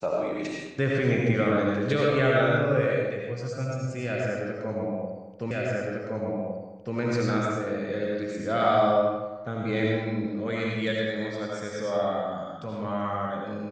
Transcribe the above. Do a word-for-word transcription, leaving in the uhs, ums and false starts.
a vivir. Definitivamente. Yo, y hablando de, de cosas tan sencillas, ¿cierto? Como tú, ¿cierto? Como tú mencionaste, electricidad, también hoy en día tenemos acceso a tomar un